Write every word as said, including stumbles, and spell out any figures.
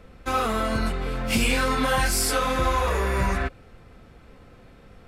Heal my soul.